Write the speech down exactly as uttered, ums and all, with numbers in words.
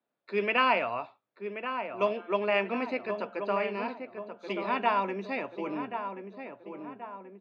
คืนไม่ได้เหรอคืนไม่ได้เหรอโรงโรงแรมก็ไม่ใช่กระจอกกระจอยนะสี่ห้าดาวเลยไม่ใช่เหรอคุณ